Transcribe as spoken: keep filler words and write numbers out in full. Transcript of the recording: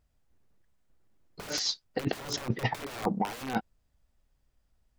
بس أنت مثلًا في حاجة معينة